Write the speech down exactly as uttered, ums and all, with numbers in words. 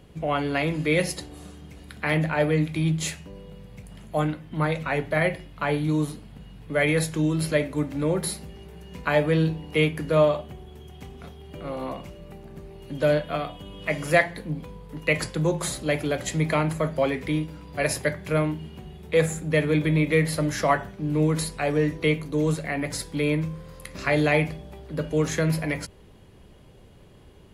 online based, and I will teach on my iPad. I use various tools like GoodNotes. I will take the uh, the uh, exact textbooks like Lakshmikant for polity or Spectrum. If there will be needed some short notes, I will take those and explain, highlight the portions and explain.